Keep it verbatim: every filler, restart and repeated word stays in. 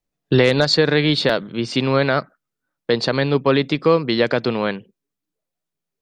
Lehen haserre gisa bizi nuena, pentsamendu politiko bilakatu nuen.